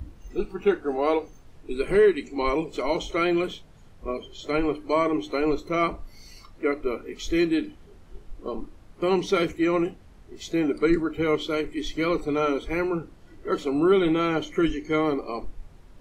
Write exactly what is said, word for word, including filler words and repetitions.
This particular model is a Heritage model. It's all stainless, uh, stainless bottom, stainless top. Got the extended um, thumb safety on it, extended beaver tail safety, skeletonized hammer. There's some really nice Trijicon uh,